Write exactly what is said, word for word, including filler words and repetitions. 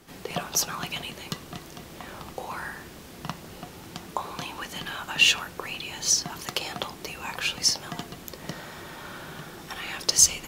they don't smell like anything, or only within a, a short radius of the candle do you actually smell it. And I have to say that